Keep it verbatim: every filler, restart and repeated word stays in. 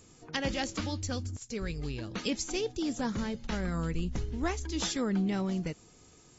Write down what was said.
an adjustable tilt steering wheel. If safety is a high priority, rest assured knowing that